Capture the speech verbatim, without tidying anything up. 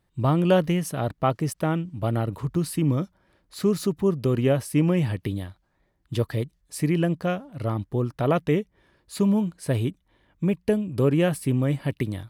ᱵᱟᱝᱞᱟᱫᱮᱥ ᱟᱨ ᱯᱟᱠᱤᱥᱛᱟᱱ ᱵᱟᱱᱟᱨ ᱜᱷᱩᱴᱩ ᱥᱤᱢᱟᱹ ᱥᱩᱨᱥᱩᱯᱩᱨ ᱫᱚᱨᱭᱟ ᱥᱤᱢᱟᱹᱭ ᱦᱟᱹᱴᱤᱧᱟ, ᱡᱚᱠᱷᱮᱡ ᱥᱨᱤᱞᱚᱝᱠᱟ ᱨᱟᱢᱯᱳᱞ ᱛᱟᱞᱟᱛᱮ ᱥᱩᱢᱩᱝ ᱥᱟᱹᱦᱤᱡ ᱢᱤᱫᱴᱟᱝ ᱫᱚᱨᱭᱟ ᱥᱤᱢᱟᱹᱭ ᱦᱟᱹᱴᱤᱧᱟ ᱾